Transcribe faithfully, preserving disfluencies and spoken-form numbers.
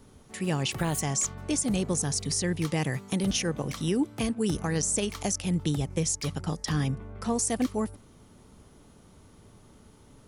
triage process. This enables us to serve you better and ensure both you and we are as safe as can be at this difficult time. Call seven four four